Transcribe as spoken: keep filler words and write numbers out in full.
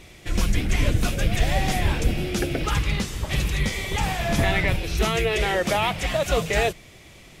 Kind of got the sun on our back, but that's okay.